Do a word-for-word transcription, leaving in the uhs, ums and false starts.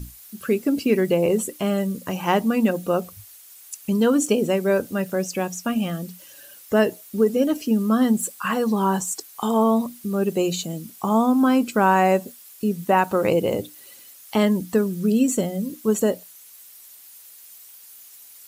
pre-computer days, and I had my notebook. In those days, I wrote my first drafts by hand, but within a few months, I lost all motivation. All my drive evaporated. And the reason was that